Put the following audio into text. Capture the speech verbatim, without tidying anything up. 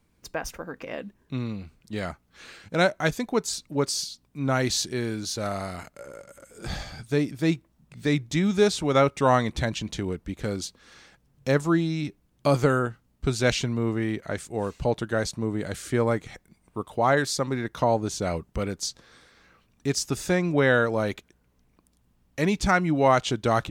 it's best for her kid. Mm, yeah. And I, I think what's, what's nice is, uh, they, they, they do this without drawing attention to it, because every other possession movie I, or poltergeist movie, I feel like requires somebody to call this out. But it's, it's the thing where, like, anytime you watch a doc,